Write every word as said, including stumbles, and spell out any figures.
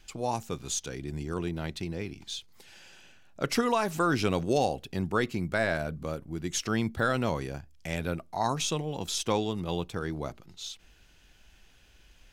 swath of the state in the early nineteen eighties. A true-life version of Walt in Breaking Bad, but with extreme paranoia and an arsenal of stolen military weapons.